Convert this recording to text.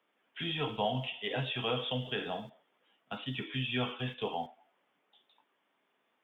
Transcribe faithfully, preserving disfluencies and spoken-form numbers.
Plusieurs banques et assureurs sont présents, ainsi que plusieurs restaurants.